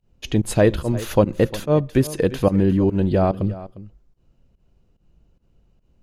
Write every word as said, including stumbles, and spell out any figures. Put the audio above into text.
den Zeitraum von etwa bis etwa Millionen Jahren.